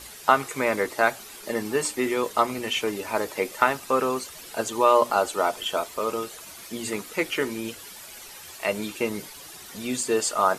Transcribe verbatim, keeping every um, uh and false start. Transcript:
I'm Commander Tech, and in this video I'm going to show you how to take time photos as well as rapid shot photos using PictureMe, and you can use this on